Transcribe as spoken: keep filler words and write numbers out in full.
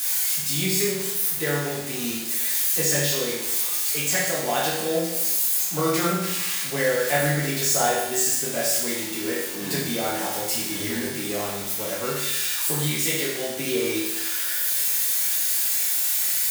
Do you think there will be essentially a technological merger where everybody decides this is the best way to do it, mm-hmm. to be on Apple T V or to be on whatever? Or do you think it will be a